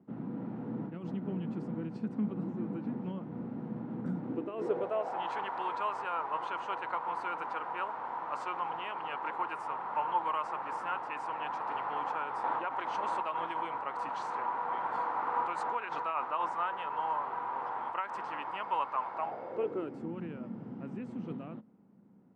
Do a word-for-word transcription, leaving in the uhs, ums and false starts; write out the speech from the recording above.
Я уже не помню, честно говоря, что я там пытался заточить, но пытался, пытался, ничего не получалось. Я вообще в шоке, как он все это терпел. Особенно мне, мне приходится по много раз объяснять, если у меня что-то не получается. Я пришел сюда нулевым практически. То есть колледж, да, дал знания, но практики ведь не было там. Там только теория, а здесь уже, да.